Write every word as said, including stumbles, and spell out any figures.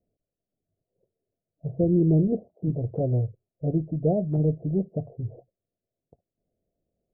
أثاني مانيش تندركالات، أريد دعاب مرة تجيب تقفيف.